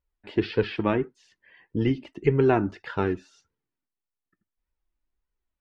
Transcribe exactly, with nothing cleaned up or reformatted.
Märkische Schweiz liegt im Landkreis